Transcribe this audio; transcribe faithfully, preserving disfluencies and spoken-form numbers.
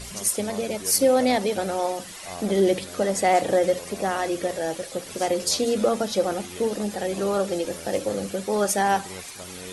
Il sistema di aerazione, avevano delle piccole serre verticali per, per coltivare il cibo, facevano a turno tra di loro, quindi per fare qualunque cosa.